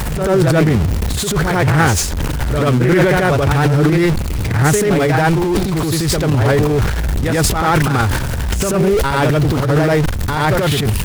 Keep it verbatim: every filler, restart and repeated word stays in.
शीतल जमिन, सुक्खा घाँस र मृगका बथानहरूले घाँसे मैदानको इकोसिस्टम भएको यस पार्कमा सबै आगन्तुकहरूलाई आकर्षित